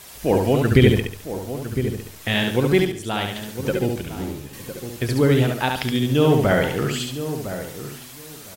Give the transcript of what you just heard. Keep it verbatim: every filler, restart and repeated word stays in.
for vulnerability. For vulnerability. And vulnerability is like the open room. It's where you have absolutely no barriers.